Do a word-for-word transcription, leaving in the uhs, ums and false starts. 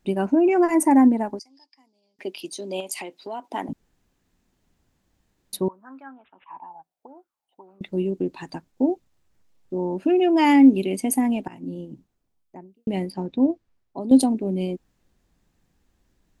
우리가 훌륭한 사람이라고 생각하는 그 기준에 잘 부합하는 좋은 환경에서 자라왔고 좋은 교육을 받았고 또 훌륭한 일을 세상에 많이 남기면서도 어느 정도는